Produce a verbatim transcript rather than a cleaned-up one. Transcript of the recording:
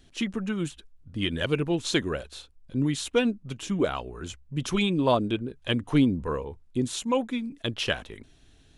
She produced The Inevitable Cigarettes, and we spent the two hours between London and Queenborough in smoking and chatting.